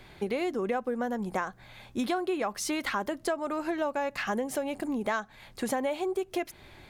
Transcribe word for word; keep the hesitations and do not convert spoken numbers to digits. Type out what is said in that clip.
를 노려볼 만합니다. 이 경기 역시 다득점으로 흘러갈 가능성이 큽니다. 두산의 핸디캡